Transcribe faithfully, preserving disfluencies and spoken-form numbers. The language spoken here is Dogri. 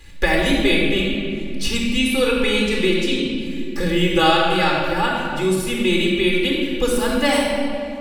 पैह्ली पेंटिंग छित्ती सौ रपेंऽ च बेची। खरीददार ने आखेआ जे उस्सी मेरी पेंटिंग पसंद ऐ!